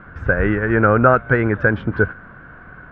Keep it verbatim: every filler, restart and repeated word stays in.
say, you know, not paying attention to